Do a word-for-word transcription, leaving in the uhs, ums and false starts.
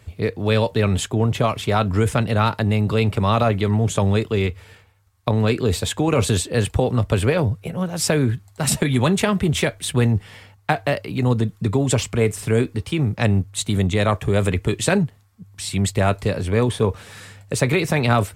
well up there on the scoring charts. You add Roofe into that, and then Glenn Kamara, your most unlikely unlikeliest of scorers, is, is popping up as well. You know, that's how that's how you win championships, when uh, uh, you know the, the goals are spread throughout the team, and Steven Gerrard, whoever he puts in, seems to add to it as well. So it's a great thing to have